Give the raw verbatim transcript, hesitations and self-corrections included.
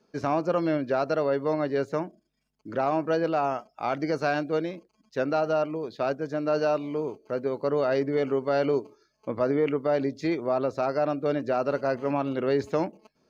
ఈ సంవత్సరం మేము జాతర వైభవంగా చేస్తాం. గ్రామ ప్రజల ఆర్థిక సాయంతో చందాదారులు శాశ్వత చందాదారులు ప్రతి ఒక్కరూ ఐదు వేల రూపాయలు పదివేల రూపాయలు ఇచ్చి వాళ్ళ సహకారంతో జాతర కార్యక్రమాలు నిర్వహిస్తాం.